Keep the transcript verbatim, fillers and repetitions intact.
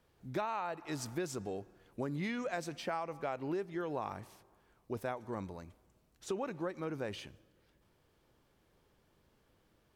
God is visible when you as a child of God live your life without grumbling. So what a great motivation.